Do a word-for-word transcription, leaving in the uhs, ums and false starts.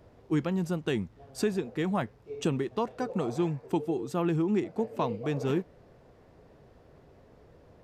Ủy ban nhân dân tỉnh xây dựng kế hoạch, chuẩn bị tốt các nội dung phục vụ giao lưu hữu nghị quốc phòng biên giới